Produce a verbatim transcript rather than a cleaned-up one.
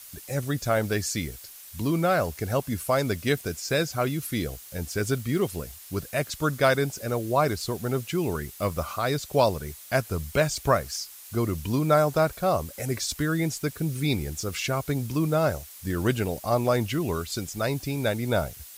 every time they see it. Blue Nile can help you find the gift that says how you feel and says it beautifully, with expert guidance and a wide assortment of jewelry of the highest quality at the best price. Go to Blue Nile dot com and experience the convenience of shopping Blue Nile, the original online jeweler since nineteen ninety-nine.